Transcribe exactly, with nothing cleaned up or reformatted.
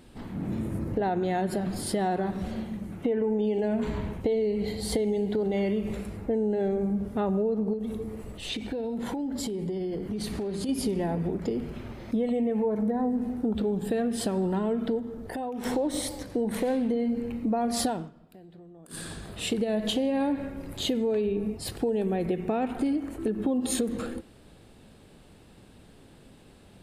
La amiaza, seara, pe lumină, pe semi-întuneric, în amurguri și că în funcție de dispozițiile avute, ele ne vorbeau într-un fel sau în altul, că au fost un fel de balsam pentru noi. Și de aceea, ce voi spune mai departe, îl pun sub